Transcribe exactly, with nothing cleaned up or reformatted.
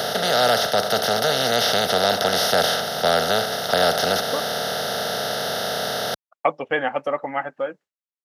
Bir araç patlatıldı. Yine şehit olan polisler vardı. Hayatını حطوا فين يحطوا رقم واحد طيب